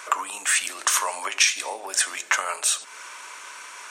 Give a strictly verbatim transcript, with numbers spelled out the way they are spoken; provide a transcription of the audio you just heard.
green field from which he always returns.